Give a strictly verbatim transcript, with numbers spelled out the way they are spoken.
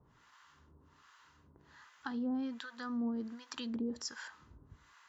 а я иду домой дмитрий гревцев